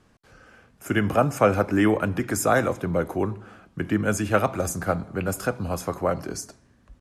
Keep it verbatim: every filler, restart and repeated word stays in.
Für den Brandfall hat Leo ein dickes Seil auf dem Balkon, mit dem er sich herablassen kann, wenn das Treppenhaus verqualmt ist.